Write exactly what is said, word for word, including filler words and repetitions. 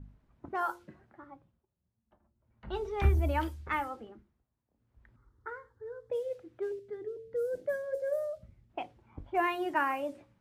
So, God. In today's video, I will be. I will be. Do, do, do, do, do, do. Okay, showing you guys